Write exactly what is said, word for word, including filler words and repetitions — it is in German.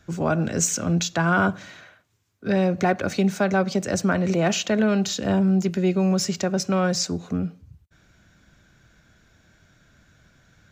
geworden ist. Und da äh, bleibt auf jeden Fall, glaube ich, jetzt erstmal eine Leerstelle und ähm, die Bewegung muss sich da was Neues suchen.